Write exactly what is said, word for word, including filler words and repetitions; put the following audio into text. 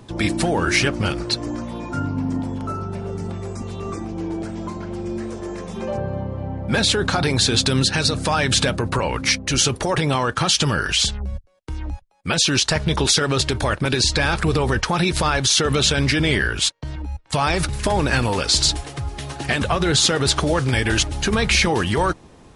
before shipment. Messer Cutting Systems has a five-step approach to supporting our customers. Messer's technical service department is staffed with over twenty-five service engineers, five phone analysts, and other service coordinators to make sure your